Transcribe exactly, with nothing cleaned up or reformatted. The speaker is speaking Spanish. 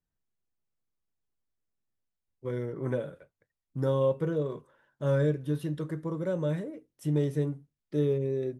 Bueno, una... No, pero a ver, yo siento que por gramaje, si me dicen,